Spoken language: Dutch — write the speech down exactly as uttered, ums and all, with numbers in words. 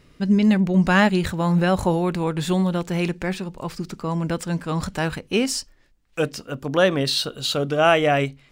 met minder bombarie gewoon wel gehoord worden zonder dat de hele pers erop af toe te komen dat er een kroongetuige is? Het, het probleem is, zodra jij